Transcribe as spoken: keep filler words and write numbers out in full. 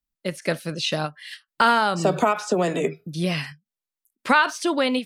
It's good for the show. Um, so props to Wendy. Yeah. Props to Wendy